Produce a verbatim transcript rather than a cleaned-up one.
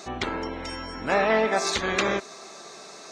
내가 슬